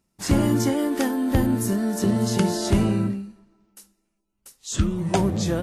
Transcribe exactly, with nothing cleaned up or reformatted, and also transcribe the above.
简简单单，仔仔细细，守护着。